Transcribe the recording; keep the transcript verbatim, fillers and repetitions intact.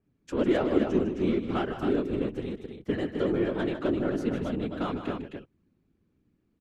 शौर्या अर्जुन ही एक भारतीय अभिनेत्री. तिने तमिळ आणि कन्नड सिनेमांनी काम केलं.